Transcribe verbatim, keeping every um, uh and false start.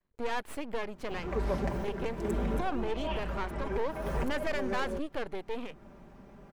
احتیاط سے گاڑی چلائیں لیکن وہ میری درخواستوں کو نظر انداز ہی کر دیتے ہیں۔